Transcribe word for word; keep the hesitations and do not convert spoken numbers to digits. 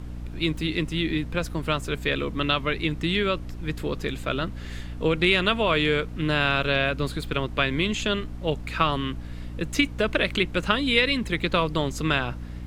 intervju, intervju, presskonferens är fel ord, men han var intervjuat vid två tillfällen. Och det ena var ju när de skulle spela mot Bayern München och han tittar på det klippet. Han ger intrycket av någon som är